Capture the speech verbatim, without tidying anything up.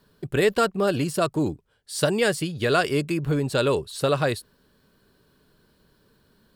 ప్రేతాత్మ లీసాకు సన్యాసి ఎలా ఏకీభవించాలో సలహా ఇస్తుంది.